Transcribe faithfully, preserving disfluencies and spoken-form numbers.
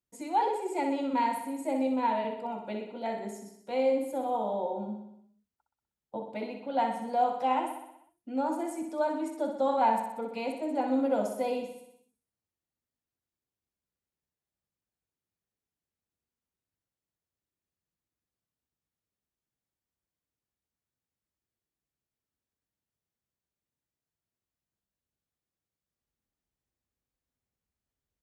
Pues igual y sí se anima, sí se anima a ver como películas de suspenso o o películas locas. No sé si tú has visto todas, porque esta es la número seis.